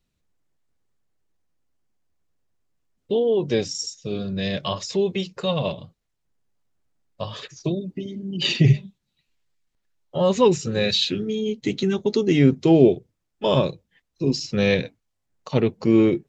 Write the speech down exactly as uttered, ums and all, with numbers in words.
そうですね。遊びか。遊び。あ、そうですね。趣味的なことで言うと、まあ、そうですね。軽く